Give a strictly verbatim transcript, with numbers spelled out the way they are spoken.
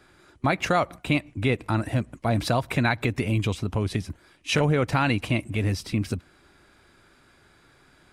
Mike Trout can't get on him by himself, cannot get the Angels to the postseason. Shohei Ohtani can't get his teams to the